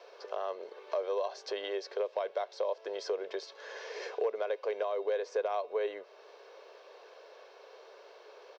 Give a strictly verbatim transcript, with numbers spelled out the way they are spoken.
Um, over the last two years, because I played back so often, you sort of just automatically know where to set up, where you